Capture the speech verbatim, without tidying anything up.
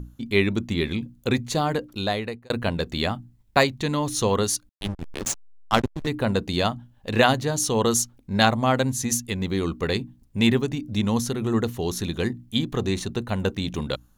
എഴുപത്തിയേഴിൽ Richard Lydekker കണ്ടെത്തിയ Titanosaurus indicus, അടുത്തിടെ കണ്ടെത്തിയ രാജസോറസ് നർമാഡൻസിസ് എന്നിവയുൾപ്പെടെ നിരവധി ദിനോസറുകളുടെ ഫോസിലുകൾ ഈ പ്രദേശത്ത് കണ്ടെത്തിയിട്ടുണ്ട്.